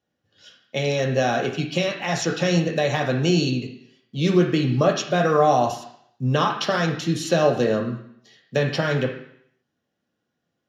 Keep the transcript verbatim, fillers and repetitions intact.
And uh, if you can't ascertain that they have a need, you would be much better off not trying to sell them than trying to